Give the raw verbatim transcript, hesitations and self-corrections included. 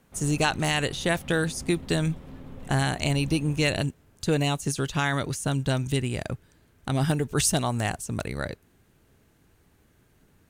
says he got mad at Schefter, scooped him, uh, and he didn't get a, to announce his retirement with some dumb video. I'm one hundred percent on that, somebody wrote.